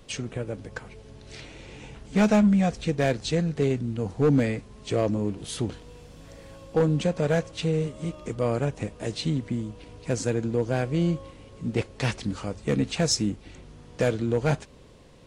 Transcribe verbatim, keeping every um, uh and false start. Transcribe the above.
شروع کردم به کار. یادم میاد که در جلد نهم جامع الاصول اونجا دارد که یک عبارت عجیبی که از نظر لغوی دقت میخواد، یعنی کسی در لغت